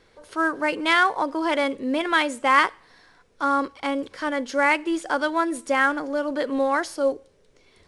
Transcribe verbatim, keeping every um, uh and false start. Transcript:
For right now, I'll go ahead and minimize that um, and kind of drag these other ones down a little bit more so